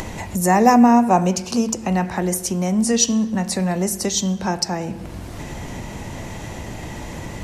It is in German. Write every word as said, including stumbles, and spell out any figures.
Salama war Mitglied einer palästinensischen nationalistischen Partei.